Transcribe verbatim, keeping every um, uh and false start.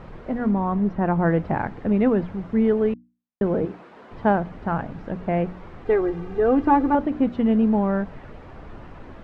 and her mom who's had a heart attack. I mean, it was really, really tough times, okay? There was no talk about the kitchen anymore.